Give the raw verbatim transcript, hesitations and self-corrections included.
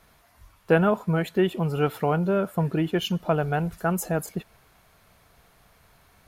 Dennoch möchte ich unsere Freunde vom griechischen Parlament ganz herzlich